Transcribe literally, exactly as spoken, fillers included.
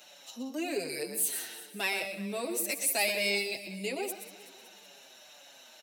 includes my most exciting newest